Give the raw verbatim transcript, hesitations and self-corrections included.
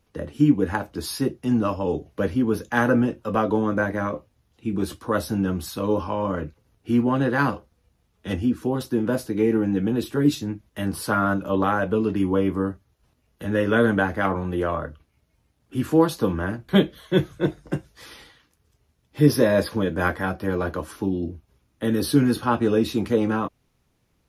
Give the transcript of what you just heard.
that he would have to sit in the hole. But he was adamant about going back out. He was pressing them so hard. He wanted out. And he forced the investigator and the administration and signed a liability waiver. And they let him back out on the yard. He forced him, man. His ass went back out there like a fool. And as soon as population came out,